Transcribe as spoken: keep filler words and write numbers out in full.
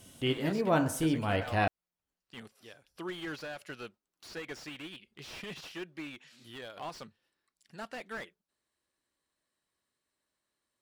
Did anyone see my cat? You know, yeah, three years after the Sega C D. It should be yeah. awesome. Not that great.